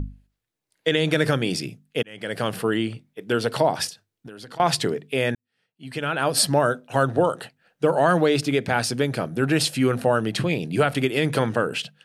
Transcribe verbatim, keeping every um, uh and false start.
It ain't going to come easy. It ain't going to come free. It, there's a cost. There's a cost to it. And you cannot outsmart hard work. There are ways to get passive income. They're just few and far in between. You have to get income first.